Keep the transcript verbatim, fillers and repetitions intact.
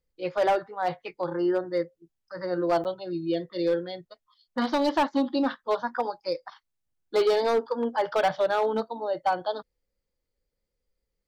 eh, fue la última vez que corrí donde, pues en el lugar donde vivía anteriormente. Entonces son esas últimas cosas como que ah, le llegan al, como, al corazón a uno como de tanta